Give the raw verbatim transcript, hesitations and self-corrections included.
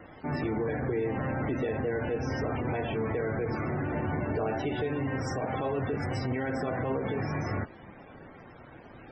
To work with physiotherapists, occupational therapists, dietitians, psychologists, neuropsychologists.